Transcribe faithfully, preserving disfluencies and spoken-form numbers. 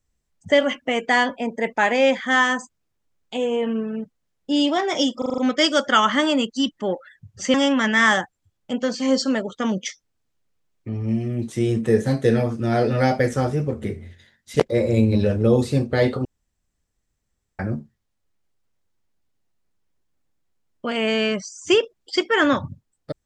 se respetan entre parejas, em, y bueno, y como te digo, trabajan en equipo, sean en manada. Entonces eso me gusta mucho. Mm, sí, interesante, no, no, no lo había pensado así porque sí, e- en los lows siempre hay como, ¿no? Pues sí, sí, pero no.